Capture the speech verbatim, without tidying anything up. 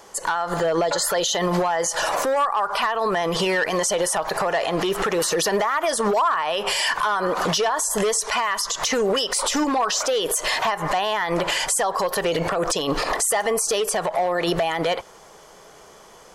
of the legislation was for our cattlemen here in the state of South Dakota and beef producers. And that is why um, just this past two weeks, two more states have banned cell-cultivated protein. Seven states have already banned it.